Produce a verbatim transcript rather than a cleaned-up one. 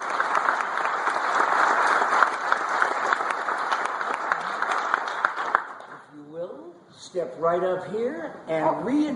If you will, step right up here and read.